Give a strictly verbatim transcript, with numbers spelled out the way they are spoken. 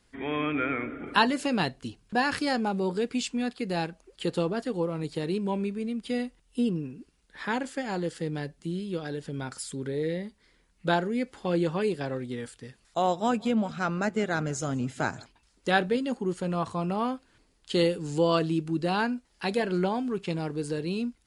الف مدی برخی از مواقع پیش میاد که در کتابت قرآن کریم ما میبینیم که این حرف الف مدی یا الف مقصوره بر روی پایه هایی قرار گرفته. آقای محمد رمضانی فر در بین حروف ناخوانا که والی بودن اگر لام رو کنار بذاریم